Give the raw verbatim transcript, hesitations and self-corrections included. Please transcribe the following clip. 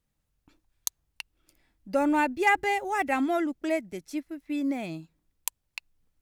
Dɔnɔa bia be woaɖe mɔlu kple detsi ƒiƒi nɛ.